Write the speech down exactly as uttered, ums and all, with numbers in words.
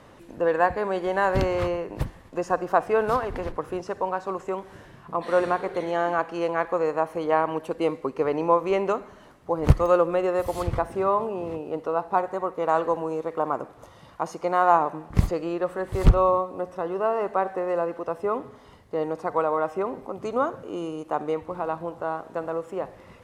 De verdad que me llena de, de satisfacción, ¿no?, el que por fin se ponga solución a un problema que tenían aquí en Arcos desde hace ya mucho tiempo y que venimos viendo pues en todos los medios de comunicación y en todas partes, porque era algo muy reclamado. Así que nada, seguir ofreciendo nuestra ayuda de parte de la Diputación, de nuestra colaboración continua, y también pues a la Junta de Andalucía.